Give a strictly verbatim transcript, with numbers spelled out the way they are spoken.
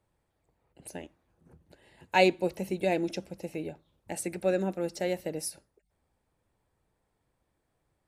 Sí. Hay puestecillos, hay muchos puestecillos. Así que podemos aprovechar y hacer eso.